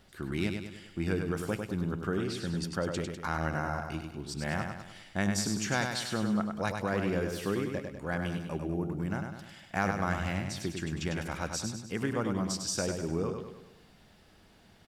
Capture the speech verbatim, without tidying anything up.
career. We heard Reflect and Reprise from his project R and R Equals Now, and some tracks from Black Radio three, that Grammy Award winner, Out of My Hands featuring Jennifer Hudson, Everybody Wants to Save the World,